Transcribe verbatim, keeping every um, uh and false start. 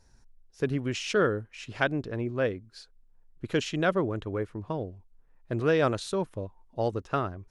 said he was sure she hadn't any legs, because she never went away from home, and lay on a sofa all the time.